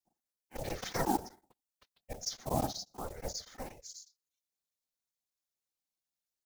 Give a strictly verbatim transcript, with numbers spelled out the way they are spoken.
He felt its force on his face.